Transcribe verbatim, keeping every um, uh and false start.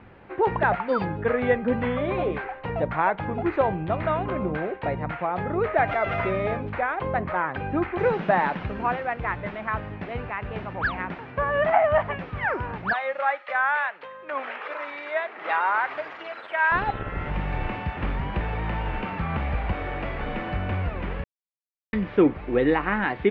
พบกับหนุ่มเกรียนคนนี้จะพาคุณผู้ชมน้องๆหนูๆไปทำความรู้จักกับเกมการ์ดต่างๆทุกรูปแบบคุณพ่อเล่นแวนการ์ดเป็นไหมครับเล่นการ์ดเกมกับผมไหมครับในรายการหนุ่มเกรียนอยากเป็นเกรียนการ์ดศุกร์เวลา